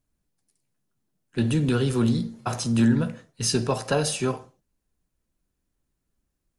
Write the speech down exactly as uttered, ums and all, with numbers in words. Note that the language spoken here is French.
Le duc de Rivoli partit d'Ulm et se porta sur